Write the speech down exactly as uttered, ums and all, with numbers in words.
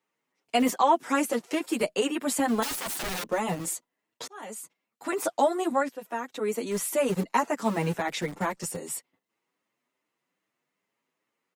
And is all priced at fifty to eighty percent less than standard brands. Plus, Quince only works with factories that use safe and ethical manufacturing practices.